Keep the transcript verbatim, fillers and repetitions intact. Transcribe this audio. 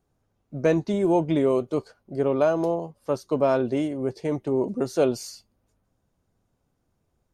Bentivoglio took Girolamo Frescobaldi with him to Brussels.